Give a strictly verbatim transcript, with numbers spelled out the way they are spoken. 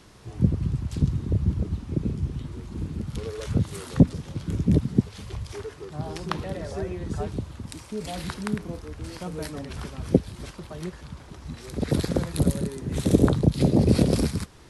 इसके बाद जितनी प्रॉपर्टी है सब बैठना है इसके बाद।